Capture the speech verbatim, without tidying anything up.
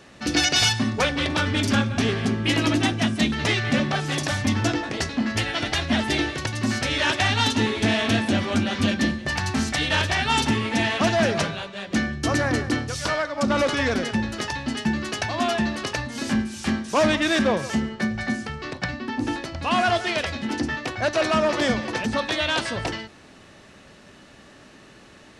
Vamos, Viquinito. Vamos a ver los tigres. Este es el lado mío. Esos tiguerazos.